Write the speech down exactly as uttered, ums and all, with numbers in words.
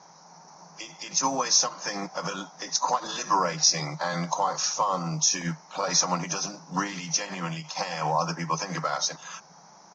it's always something of a, it's quite liberating and quite fun to play someone who doesn't really genuinely care what other people think about him.